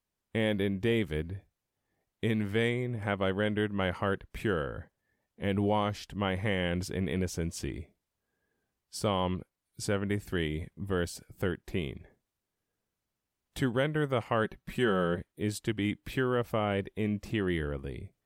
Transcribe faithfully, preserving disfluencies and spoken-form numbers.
and in David, in vain have I rendered my heart pure, and washed my hands in innocency. Psalm seventy-three, verse thirteen. To render the heart pure is to be purified interiorly,